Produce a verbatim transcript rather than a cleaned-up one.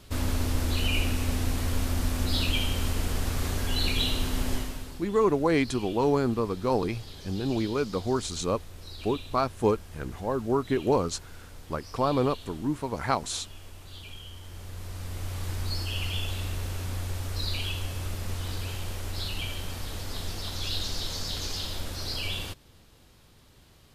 We rode away to the low end of the gully, and then we led the horses up, foot by foot, and hard work it was, like climbing up the roof of a house.